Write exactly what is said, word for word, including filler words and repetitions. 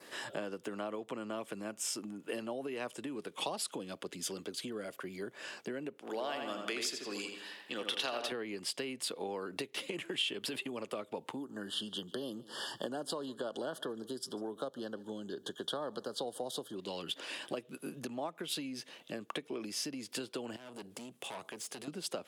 uh, that they're not open enough, and that's and all they have to do with the costs going up with these Olympics year after year, they end up relying on basically, you know, totalitarian states or dictatorships, if you want to talk about Putin or Xi Jinping, and that's all you got left. Or in the case of the World Cup, you end up going to, to Qatar, but that's all fossil fuel dollars. Like the, democracies and particularly cities just don't have the deep pockets to do this stuff.